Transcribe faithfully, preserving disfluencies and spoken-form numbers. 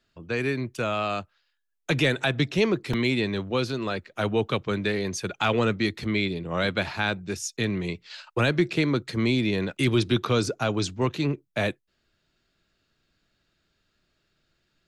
They didn't, uh, again, I became a comedian. It wasn't like I woke up one day and said, I want to be a comedian, or I ever had this in me. When I became a comedian, it was because I was working at